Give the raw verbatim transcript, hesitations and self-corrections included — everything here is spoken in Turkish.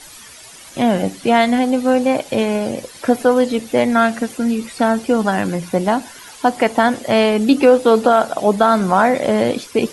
Evet, yani, hani, böyle, eee, kasalı ciplerin arkasını yükseltiyorlar mesela. Hakikaten, eee, bir göz oda odan var. Eee, işte